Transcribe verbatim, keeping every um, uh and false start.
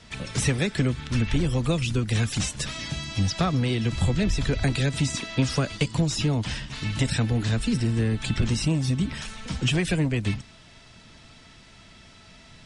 C'est vrai que le, le pays regorge de graphistes, n'est-ce pas? Mais le problème, c'est qu'un graphiste, une fois est conscient d'être un bon graphiste, de, de, qui peut dessiner, il se dit, je vais faire une B D.